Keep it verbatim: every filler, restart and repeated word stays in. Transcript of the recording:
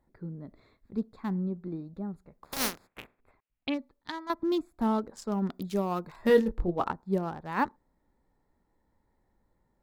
kunden. För det kan ju bli ganska konstigt. Ett annat misstag som jag höll på att göra